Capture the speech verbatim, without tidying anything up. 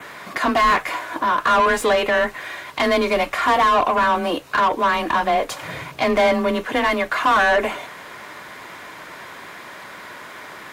come back uh, hours later, and then you're going to cut out around the outline of it, and then when you put it on your card,